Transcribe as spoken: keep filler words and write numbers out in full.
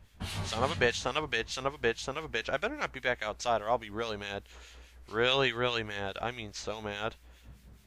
Son of a bitch, son of a bitch, son of a bitch, son of a bitch. I better not be back outside or I'll be really mad. Really, really mad. I mean so mad.